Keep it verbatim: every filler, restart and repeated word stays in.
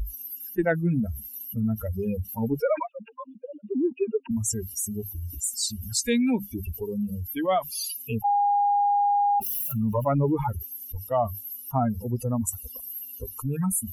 武田軍団の中で、まあ、お寺まだとかみたいなところけど、まあ、するとすごくいいですし、四天王っていうところにおいては、えー、あの、馬場信春とか、はい、小太良正とかと組みますの